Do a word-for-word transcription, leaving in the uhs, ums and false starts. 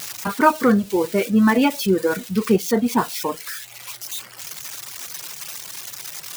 pronipote di Maria Tudor, duchessa di Suffolk.